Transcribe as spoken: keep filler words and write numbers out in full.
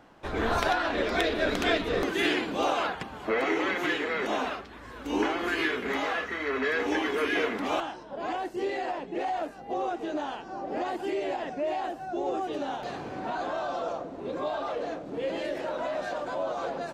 Россия без Путина! Россия без Путина!